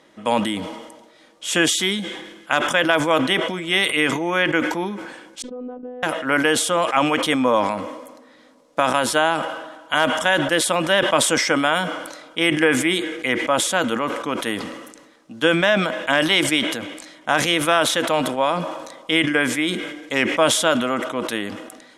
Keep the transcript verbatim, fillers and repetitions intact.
bandits. Ceux-ci, après l'avoir dépouillé et roué de coups, le laissant à moitié mort. Par hasard, un prêtre descendait par ce chemin, et il le vit et passa de l'autre côté. De même, un lévite arriva à cet endroit, et il le vit et passa de l'autre côté.